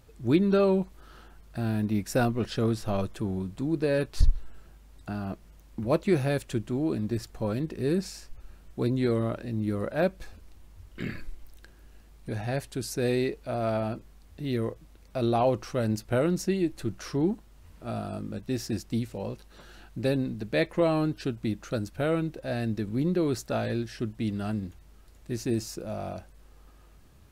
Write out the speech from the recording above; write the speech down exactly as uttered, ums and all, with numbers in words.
window, and the example shows how to do that. Uh, what you have to do in this point is, when you're in your app, you have to say uh, here allow transparency to true, um, but this is default. Then the background should be transparent and the window style should be none. This is uh,